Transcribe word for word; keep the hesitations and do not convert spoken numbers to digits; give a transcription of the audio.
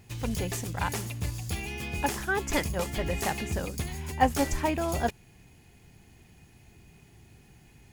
from Jason Bratton. A content note for this episode, as the title of